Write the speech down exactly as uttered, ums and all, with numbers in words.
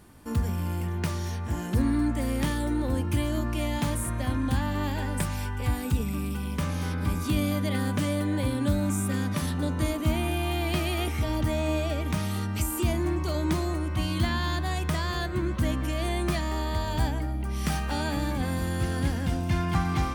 Aún te amo y creo que hasta más que ayer. La hiedra venenosa no te deja ver. Me siento mutilada y tan pequeña.